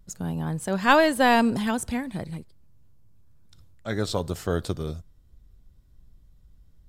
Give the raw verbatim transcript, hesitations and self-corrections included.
what's going on. So how is um how's parenthood? I guess I'll defer to the